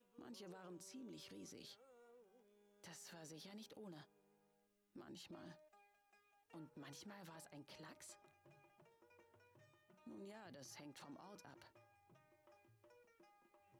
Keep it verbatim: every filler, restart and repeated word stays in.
Manche waren ziemlich riesig. Das war sicher nicht ohne. Manchmal. Und manchmal war es ein Klacks? Nun ja, das hängt vom Ort ab.